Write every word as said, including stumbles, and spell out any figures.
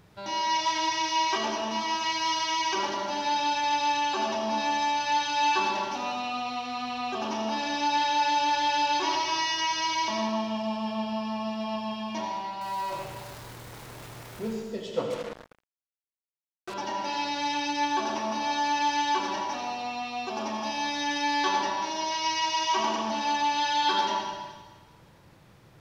with edge stop.